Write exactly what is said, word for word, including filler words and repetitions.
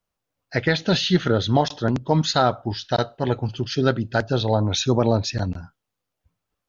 Aquestes xifres mostren com s'ha apostat per la construcció d'habitatges a la nació valenciana.